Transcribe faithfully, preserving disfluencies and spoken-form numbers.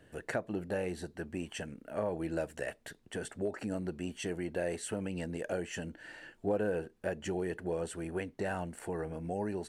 A couple of days at the beach, and oh, we love that. Just walking on the beach every day, swimming in the ocean. What a, a joy it was. We went down for a memorial